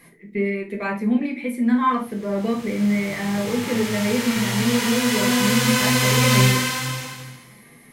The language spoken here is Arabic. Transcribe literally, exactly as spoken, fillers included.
ت- تبعتيهم لي بحيث ان انا اعرف في الدرجات، لان انا قلت للزمايل ان اعملوا جروب واعملوا مش عارفه ايه.